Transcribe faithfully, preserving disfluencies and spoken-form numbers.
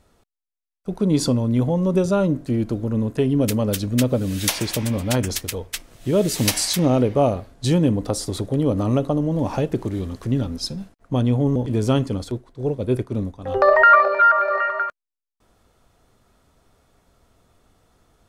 特にその日本のデザインというところの定義までまだ自分の中でも実践したものはないですけど、いわゆるその土があればじゅうねんも経つとそこには何らかのものが生えてくるような国なんですよね。まあ日本のデザインというのはそういうところが出てくるのかな。